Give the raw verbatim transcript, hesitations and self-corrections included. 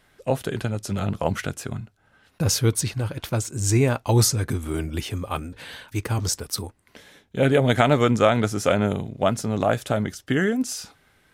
auf der Internationalen Raumstation. Das hört sich nach etwas sehr Außergewöhnlichem an. Wie kam es dazu? Ja, die Amerikaner würden sagen, das ist eine Once-in-a-Lifetime-Experience.